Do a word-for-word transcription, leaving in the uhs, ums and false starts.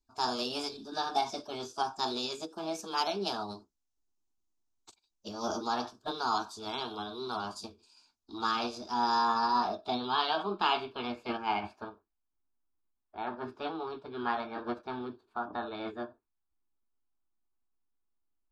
Fortaleza, do Nordeste eu conheço Fortaleza e conheço Maranhão. Eu, eu moro aqui pro norte, né? Eu moro no norte. Mas ah, eu tenho maior vontade de conhecer o resto. É, eu gostei muito de Maranhão, gostei muito de Fortaleza.